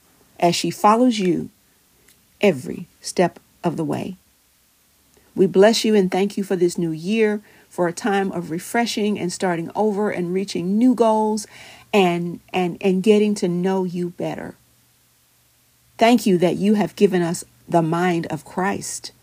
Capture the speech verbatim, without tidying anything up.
as she follows you every step of the way. We bless you and thank you for this new year, for a time of refreshing and starting over and reaching new goals and, and, and getting to know you better. Thank you that you have given us the mind of Christ.